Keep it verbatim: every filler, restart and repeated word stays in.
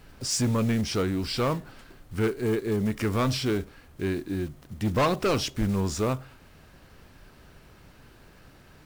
סימנים שהיו שם, ומכיוון שדיברת על שפינוזה,